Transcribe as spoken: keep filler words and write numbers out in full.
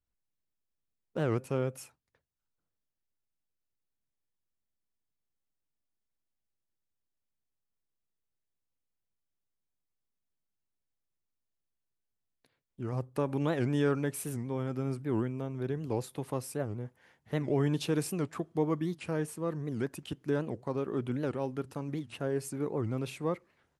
Evet, evet. Yo, hatta buna en iyi örnek sizin de oynadığınız bir oyundan vereyim. Last of Us yani. Hem oyun içerisinde çok baba bir hikayesi var. Milleti kitleyen, o kadar ödüller aldırtan bir hikayesi ve oynanışı var.